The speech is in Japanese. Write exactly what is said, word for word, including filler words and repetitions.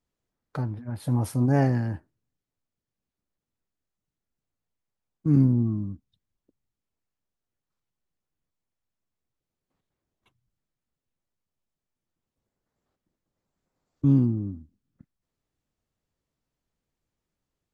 感じがしますね。うん。うん。